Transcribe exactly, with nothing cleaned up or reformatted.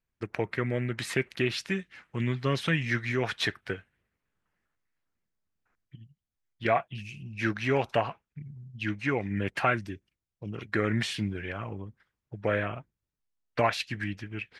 The Pokemon'lu bir set geçti. Ondan sonra Yu-Gi-Oh çıktı. Ya Yu-Gi-Oh da Yu-Gi-Oh metaldi. Onu görmüşsündür ya. O, o bayağı taş gibiydi bir.